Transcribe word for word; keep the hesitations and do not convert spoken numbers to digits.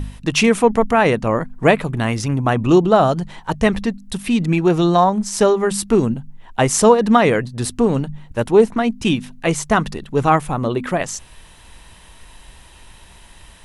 The cheerful proprietor, recognizing my blue blood, attempted to feed me with a long silver spoon. I so admired the spoon that with my teeth I stamped it with our family crest.